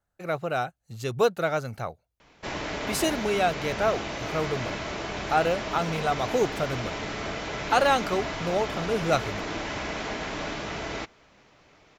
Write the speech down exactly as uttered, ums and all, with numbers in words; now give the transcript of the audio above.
सालायग्राफोरा जोबोद रागा जोंथाव! बिसोर मैया गेटआव होख्रावदोंमोन आरो आंनि लामाखौ होबथादोंमोन आरो आंखौ न'आव थांनो होआखैमोन!